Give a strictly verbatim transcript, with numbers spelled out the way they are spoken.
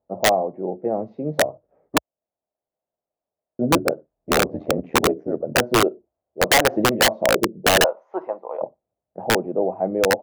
的话，我觉得我非常欣赏。日本，因为我之前去过一次日本，但是我待的时间比较少，就只待了四天左右。然后我觉得我还没有